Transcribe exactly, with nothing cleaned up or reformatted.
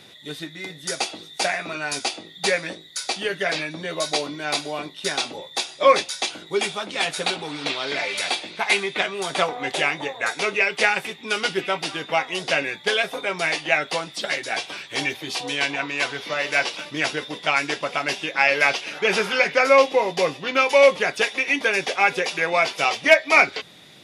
You see, D J Simon and Demi, you can never born number one can't born. Oh, well, if I can't say me about you know I lie that. Because anytime you want to out, me can't get that. No girl can't sit in my pit and put it on internet. Tell us that my girl can't try that. Any fish me and me have to fry that. Me have to put on the pot and make it eyelash. This is like a low bow buzz. We know about you. Check the internet or check the WhatsApp. Get man.